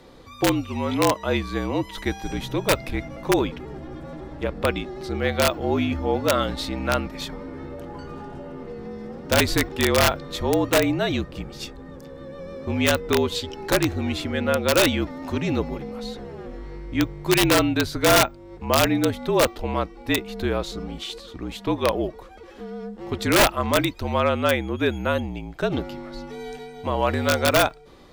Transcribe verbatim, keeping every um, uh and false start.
ポン詰めのアイゼンをつけてる人が結構いる。やっぱり爪が多い方が安心なんでしょう。大雪渓は長大な雪道。踏み跡をしっかり踏みしめながらゆっくり登ります。ゆっくりなんですが、周りの人は止まって一休みする人が多く、こちらはあまり止まらないので何人か抜きます。回りながら